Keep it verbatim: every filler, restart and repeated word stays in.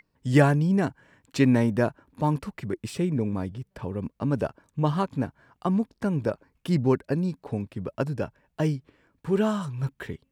ꯌꯥꯟꯅꯤꯅ ꯆꯦꯟꯅꯥꯏꯗ ꯄꯥꯡꯊꯣꯛꯈꯤꯕ ꯏꯁꯩ-ꯅꯣꯡꯃꯥꯏꯒꯤ ꯊꯧꯔꯝ ꯑꯃꯗ ꯃꯍꯥꯛꯅ ꯑꯃꯨꯛꯇꯪꯗ ꯀꯤꯕꯣꯔꯗ ꯑꯅꯤ ꯈꯣꯡꯈꯤꯕ ꯑꯗꯨꯗ ꯑꯩ ꯄꯨꯔꯥ ꯉꯛꯈ꯭ꯔꯦ ꯫